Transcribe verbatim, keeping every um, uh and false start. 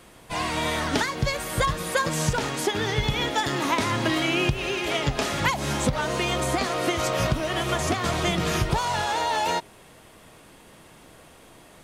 Life is so, so short to live unhappily. Hey, so I'm being selfish, putting myself in.